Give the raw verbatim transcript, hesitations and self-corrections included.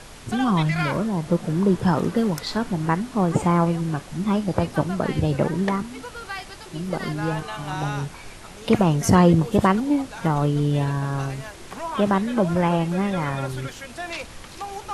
Đúng rồi, bữa là tôi cũng đi thử cái workshop làm bánh thôi sao, nhưng mà cũng thấy người ta chuẩn bị đầy đủ lắm. Chuẩn bị uh, bằng cái bàn xoay một cái bánh á, rồi uh, cái bánh bông lan á là